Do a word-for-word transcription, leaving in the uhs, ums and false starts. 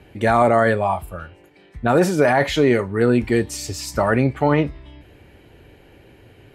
Galladari Law Firm. Now this is actually a really good starting point